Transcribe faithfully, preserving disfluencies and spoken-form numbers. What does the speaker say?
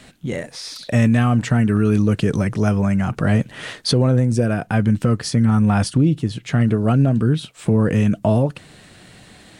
Yes. And now I'm trying to really look at like leveling up, right? So one of the things that I, I've been focusing on last week is trying to run numbers for an all